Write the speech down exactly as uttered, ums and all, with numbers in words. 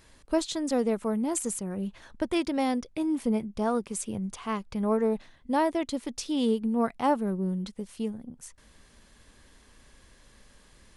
Questions are therefore necessary, but they demand infinite delicacy and tact in order neither to fatigue nor ever wound the feelings.